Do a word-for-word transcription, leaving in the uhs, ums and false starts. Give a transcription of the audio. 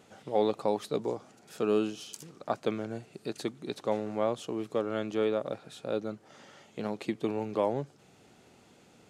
roller coaster, but for us at the minute it's a, it's going well, so we've got to enjoy that, like I said, and you know, keep the run going.